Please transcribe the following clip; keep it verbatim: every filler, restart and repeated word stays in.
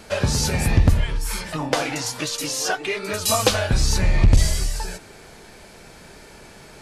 The way this bitch be sucking is my medicine.